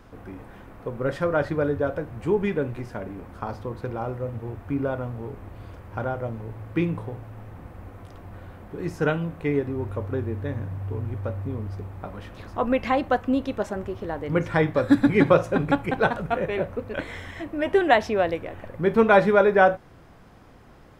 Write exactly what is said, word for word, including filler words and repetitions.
होती है। तो वृषभ राशि वाले जातक जो भी रंग की साड़ी हो, खासतौर से लाल रंग हो, पीला रंग हो, हरा रंग हो, पिंक हो, तो इस रंग के यदि वो कपड़े देते हैं तो उनकी पत्नी उनसे आवश्यक है। और मिठाई पत्नी की पसंद की खिला दें। मिठाई पत्नी की पसंद की खिला दें। बिल्कुल। मिथुन राशि वाले क्या करें? मिथुन राशि वाले जात